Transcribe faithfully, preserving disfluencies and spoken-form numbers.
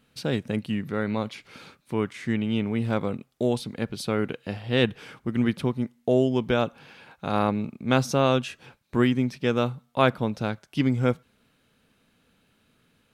Say thank you very much for tuning in. We have an awesome episode ahead. We're going to be talking all about um, massage, breathing together, eye contact, giving her